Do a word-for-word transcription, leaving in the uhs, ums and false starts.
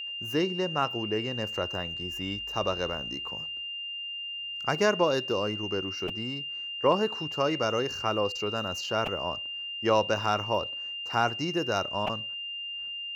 ذیل مقوله نفرت انگیزی طبقه بندی کن. اگر با ادعایی روبرو شدی، راه کوتاهی برای خلاص شدن از شر آن یا به هر حال تردید در آن